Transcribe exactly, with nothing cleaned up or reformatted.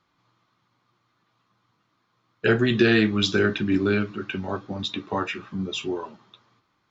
Every day was there to be lived or to mark one's departure from this world.